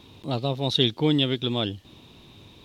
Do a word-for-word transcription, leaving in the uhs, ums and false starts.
On a enfoncé le cougne avec le molle.